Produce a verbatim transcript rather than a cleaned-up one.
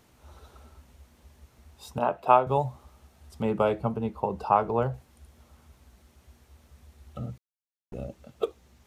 snap toggle. It's made by a company called Toggler. Uh, that.